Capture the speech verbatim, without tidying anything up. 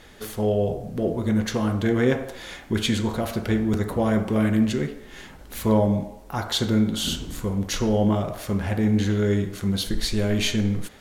for what we're going to try and do here, which is look after people with acquired brain injury from accidents, from trauma, from head injury, from asphyxiation.